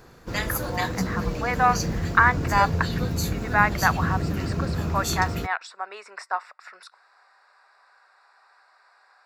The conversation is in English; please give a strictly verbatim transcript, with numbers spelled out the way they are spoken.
Come along and have a weather, and grab a goodie bag that will have some exclusive podcast merch, some amazing stuff from school.